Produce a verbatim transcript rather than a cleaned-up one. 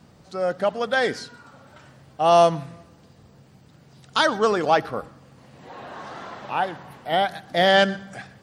A couple of days. Um, I really like her. I and